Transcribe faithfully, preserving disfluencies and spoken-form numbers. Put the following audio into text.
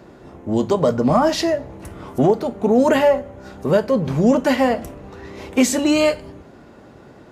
वो तो बदमाश है, वो तो क्रूर है, वह तो धूर्त है, इसलिए